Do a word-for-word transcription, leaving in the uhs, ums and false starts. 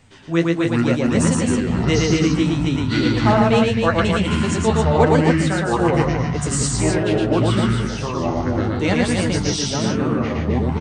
With, with, with the ethnicity, the, the, the, the economy, or anything physical, what are they concerned for? It's a spiritual. They understand that this young girl